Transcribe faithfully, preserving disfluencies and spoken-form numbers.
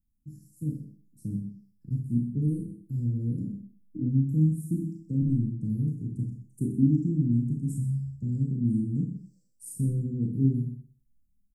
Sí, o sea, aquí puede haber un conflicto mental que, que, que últimamente quizás has estado teniendo sobre la